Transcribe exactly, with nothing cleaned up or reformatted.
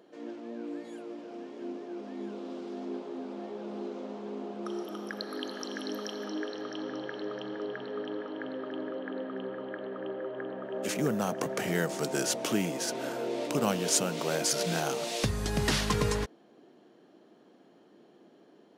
If you are not prepared for this, please put on your sunglasses now.